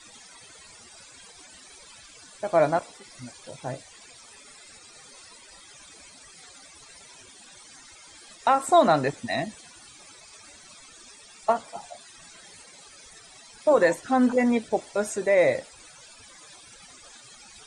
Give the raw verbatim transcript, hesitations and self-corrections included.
だからなくてください。あ、そうなんですね。あ、そうです。完全にポップスで、